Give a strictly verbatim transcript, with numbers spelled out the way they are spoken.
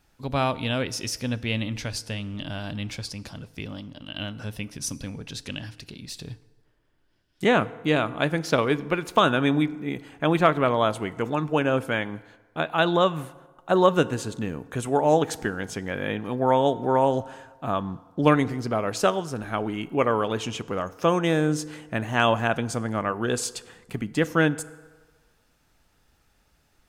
about, you know, it's it's going to be an interesting uh, an interesting kind of feeling, and, and I think it's something we're just going to have to get used to. Yeah, yeah, I think so. It, but it's fun. I mean, we and we talked about it last week. The one point oh thing, I, I love. I love that this is new because we're all experiencing it, and we're all we're all um, learning things about ourselves and how we what our relationship with our phone is, and how having something on our wrist could be different.